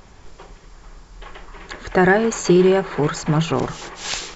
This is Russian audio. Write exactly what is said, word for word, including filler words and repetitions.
вторая серия форс мажор